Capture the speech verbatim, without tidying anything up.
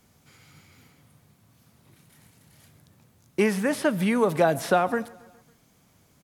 Is this a view of God's sovereignty?